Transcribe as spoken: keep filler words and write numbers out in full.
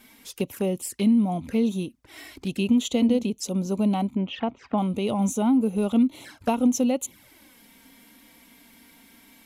Gipfels in Montpellier. Die Gegenstände, die zum sogenannten Schatz von Béhanzin gehören, waren zuletzt